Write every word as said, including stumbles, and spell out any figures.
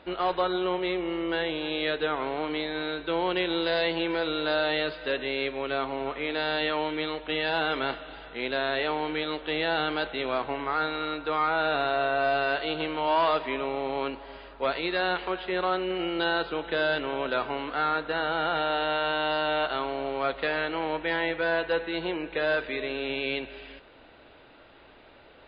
أضل ممن يدعو من دون الله من لا يستجيب له إلى يوم القيامة إلى يوم القيامة وهم عن دعائهم غافلون وإذا حشر الناس كانوا لهم أعداء وكانوا بعبادتهم كافرين